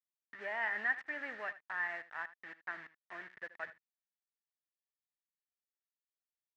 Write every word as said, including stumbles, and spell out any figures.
Yeah, and that's really what I've actually come onto the podcast